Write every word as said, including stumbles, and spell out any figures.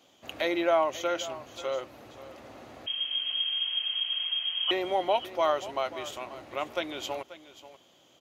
eighty dollar session, so any more multipliers might be something, but I'm thinking it's only